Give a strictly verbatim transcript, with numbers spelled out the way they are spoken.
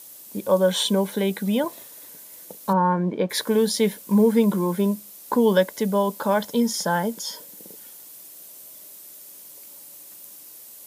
the other snowflake wheel, um, the exclusive Moving Grooving collectible card inside,